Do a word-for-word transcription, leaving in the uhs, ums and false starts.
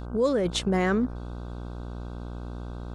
Woolwich, ma'am.